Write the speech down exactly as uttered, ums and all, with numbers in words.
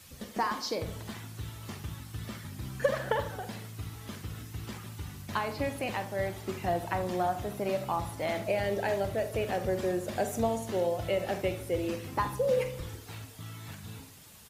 Fashion. I chose Saint Edward's because I love the city of Austin. And I love that Saint Edward's is a small school in a big city. That's me.